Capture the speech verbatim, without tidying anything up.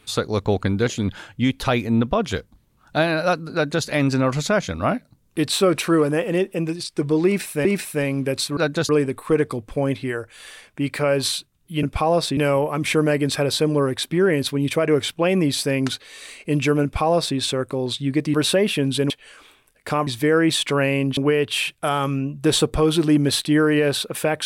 cyclical condition, you tighten the budget. And that, that just ends in a recession, right? It's so true. And, and, it, and it's the belief thing, belief thing that's that just really the critical point here. Because in policy, you know, I'm sure Megan's had a similar experience. When you try to explain these things in German policy circles, you get these conversations in which very strange, which um, the supposedly mysterious effects